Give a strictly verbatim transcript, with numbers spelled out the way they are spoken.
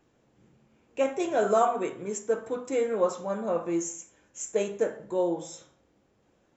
Getting along with Mister Putin was one of his stated goals.